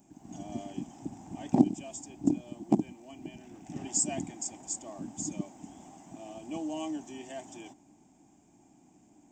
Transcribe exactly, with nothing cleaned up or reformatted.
uh, I can adjust it uh, within one minute or thirty seconds at the start. So uh, no longer do you have to